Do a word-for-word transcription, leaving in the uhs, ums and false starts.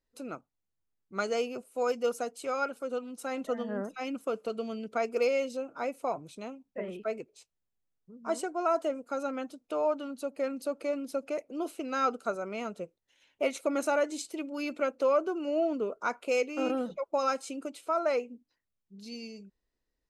não. Mas aí foi, deu sete horas, foi todo mundo saindo, todo mundo Aham, saindo, foi todo mundo indo pra igreja. Aí fomos, né? Fomos sei. pra igreja. Aí Uhum. chegou lá, teve o casamento todo, não sei o quê, não sei o quê, não sei o quê. No final do casamento, eles começaram a distribuir para todo mundo aquele Ah, chocolatinho que eu te falei, de